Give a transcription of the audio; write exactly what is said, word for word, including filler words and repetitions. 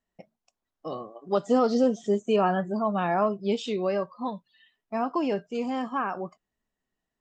呃，我之后就是实习完了之后嘛，然后也许我有空，然后过后有机会的话，我